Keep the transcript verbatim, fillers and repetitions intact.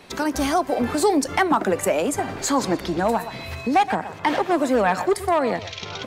Kan ik je helpen om gezond en makkelijk te eten? Zoals met quinoa. Lekker en ook nog eens heel erg goed voor je.